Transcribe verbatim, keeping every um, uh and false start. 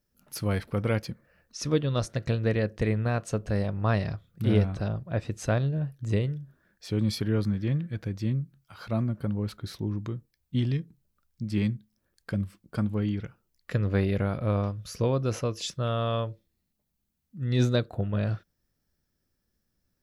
Цвай в квадрате. Сегодня у нас на календаре тринадцатое мая, да. И это официально день... Сегодня серьезный день, это день охранно-конвойской службы или день конв... конвоира. Конвоира. Слово достаточно незнакомое.